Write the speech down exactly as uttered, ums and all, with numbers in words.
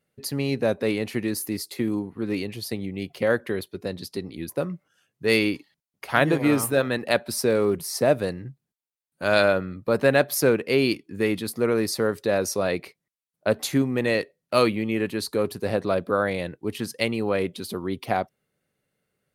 to me that they introduced these two really interesting, unique characters, but then just didn't use them. They kind yeah. of used them in episode seven, um, but then episode eight, they just literally served as like a two minute, oh, you need to just go to the head librarian, which is anyway just a recap